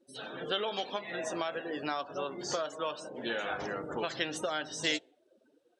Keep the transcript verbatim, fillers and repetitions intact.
There's a lot more confidence in my abilities now because of the first loss. Yeah, yeah, of course. Fucking starting to see